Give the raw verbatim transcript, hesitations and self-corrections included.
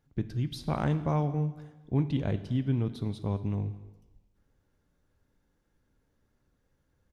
Betriebsvereinbarung und die I T-Benutzungsordnung.